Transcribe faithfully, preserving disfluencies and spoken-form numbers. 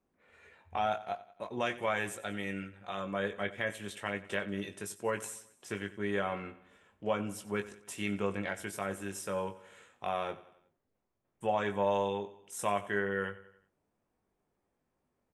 Uh, uh, likewise, I mean, uh, my my parents are just trying to get me into sports, specifically um, ones with team building exercises. So, uh, volleyball, soccer,